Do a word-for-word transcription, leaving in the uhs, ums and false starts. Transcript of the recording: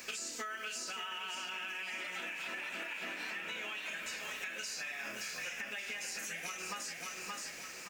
the spermicide, and the ointment, and the salve, and I guess everyone must, one must, one